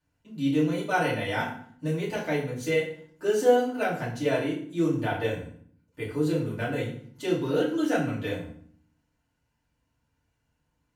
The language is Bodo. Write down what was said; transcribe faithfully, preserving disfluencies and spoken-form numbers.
दिदोमै बारायनाया नोंनि थाखाय मोनसे गोजों रांखान्थियारि इयुन दादों। बेखौ जों नुनानै जोबोद मोजां मोनदों।